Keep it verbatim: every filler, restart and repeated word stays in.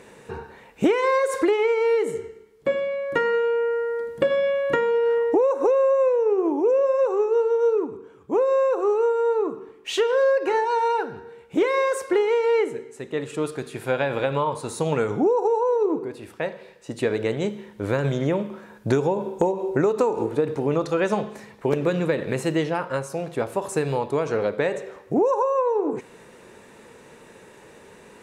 Yes, please. Woohoo, woohoo, woohoo, sugar. Yes, please. C'est quelque chose que tu ferais vraiment. Ce sont le wouhou que tu ferais si tu avais gagné vingt millions d'euros au loto, ou peut-être pour une autre raison, pour une bonne nouvelle. Mais c'est déjà un son que tu as forcément en toi, je le répète. Wouhou!